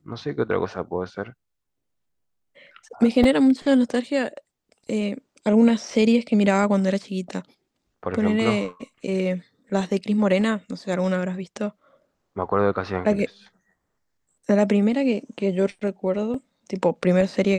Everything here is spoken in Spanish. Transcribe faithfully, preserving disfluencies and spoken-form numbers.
No sé qué otra cosa puede ser. Me genera mucha nostalgia eh, algunas series que miraba cuando era chiquita. Por ejemplo, Poner las de Cris Morena, no sé, alguna habrás visto. me acuerdo de Casi La que, Ángeles. la primera que, que yo recuerdo, tipo, primera serie